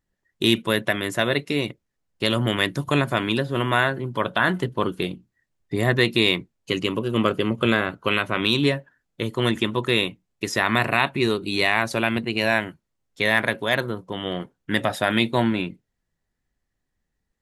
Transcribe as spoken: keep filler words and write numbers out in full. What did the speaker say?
Y pues también saber que, que los momentos con la familia son los más importantes, porque fíjate que, que el tiempo que compartimos con la, con la familia es como el tiempo que, que se va más rápido y ya solamente quedan, quedan recuerdos, como me pasó a mí con mi,